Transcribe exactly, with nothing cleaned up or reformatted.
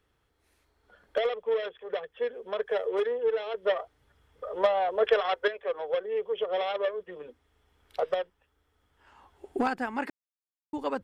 qalabku waa isku dhex jir marka weli ilaa hadda ma ma kala cadeyn karno wali ku shaqalaha baan u dibnay hadda waa taa marka ku qabat